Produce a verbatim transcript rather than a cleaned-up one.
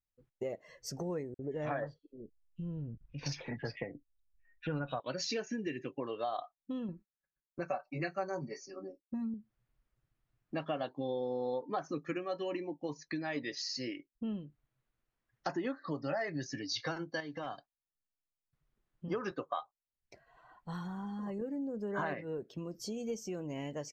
て、すごい羨ましい。うん。確かに確かに。でもなんか私が住んでるところが、うん。なんか田舎なんですよね。うん。だからこう、まあその車通りもこう少ないですし、うん。あとよくこうドライブする時間帯が、夜とか。うん、ああ、夜のドライブ、はい、気持ちいいですよね。確